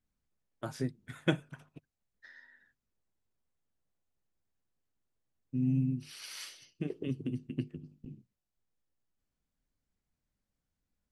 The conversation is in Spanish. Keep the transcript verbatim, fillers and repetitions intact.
Así. Mm.